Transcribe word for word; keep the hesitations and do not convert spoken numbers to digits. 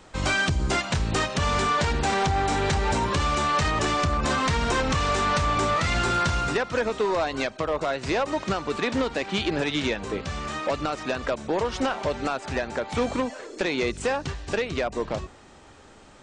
Для приготування пирога з яблук нам потрібно такі інгредієнти. Одна склянка борошна, одна склянка цукру, три яйця, три яблука.